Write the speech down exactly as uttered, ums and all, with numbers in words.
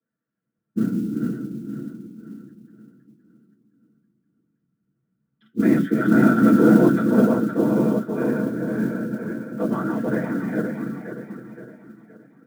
ماشي. أنا أنا جوّه طبعًا طبعًا هاقدر يعني